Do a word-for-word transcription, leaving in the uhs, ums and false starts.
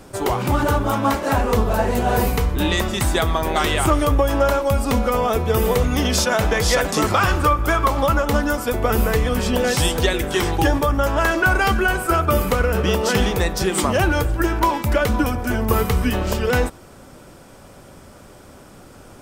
Laetitia Mangaya Songa boy ngala ngozuka wapya ngonisha dege banzo pebo ngona nganyo sepana yo jira Jigal Kembo Kembo na ngana remplacer babara Bichili na Jema c'est le plus beau cadeau de ma vie je reste